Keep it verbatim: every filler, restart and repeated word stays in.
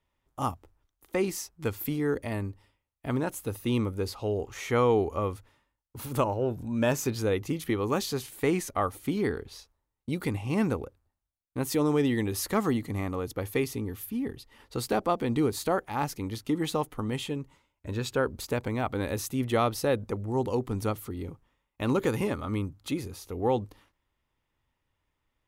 up. Face the fear. And I mean, that's the theme of this whole show, of the whole message that I teach people. Let's just face our fears. You can handle it. And that's the only way that you're going to discover you can handle it, is by facing your fears. So step up and do it. Start asking. Just give yourself permission and just start stepping up. And as Steve Jobs said, the world opens up for you. And look at him. I mean, Jesus, the world